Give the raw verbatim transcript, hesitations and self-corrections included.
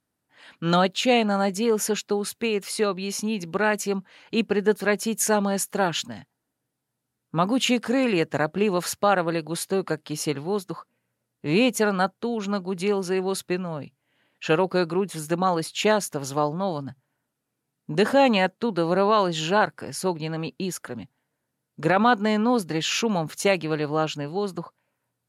Но отчаянно надеялся, что успеет все объяснить братьям и предотвратить самое страшное. Могучие крылья торопливо вспарывали густой, как кисель, воздух, ветер натужно гудел за его спиной, широкая грудь вздымалась часто, взволнованно. Дыхание оттуда вырывалось жаркое, с огненными искрами. Громадные ноздри с шумом втягивали влажный воздух,